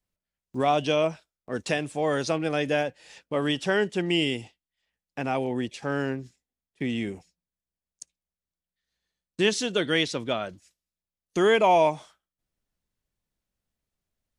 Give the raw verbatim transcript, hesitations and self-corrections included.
Raja or ten four or something like that. But return to me, and I will return to you. This is the grace of God. Through it all,